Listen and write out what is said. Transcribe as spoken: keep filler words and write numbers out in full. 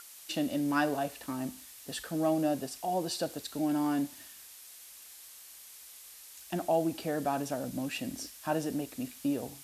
in my lifetime, this corona, this all the stuff that's going on, and all we care about is our emotions. How does it make me feel?